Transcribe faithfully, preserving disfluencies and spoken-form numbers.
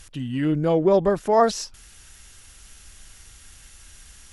Do you know Wilberforce?